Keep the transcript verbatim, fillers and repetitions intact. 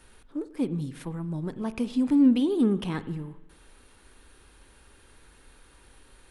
Look at me for a moment like a human being, can't you?